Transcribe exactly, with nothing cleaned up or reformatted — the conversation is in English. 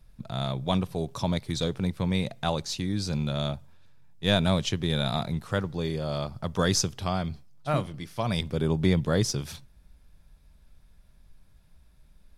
uh, wonderful comic who's opening for me, Alex Hughes, and uh, yeah, no, it should be an uh, incredibly uh, abrasive time. Oh, it'll be funny, but it'll be abrasive.